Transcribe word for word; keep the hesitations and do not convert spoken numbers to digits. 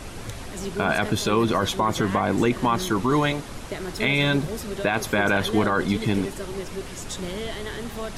uh, episodes are sponsored by Lake Monster Brewing and That's Badass Wood Art. You can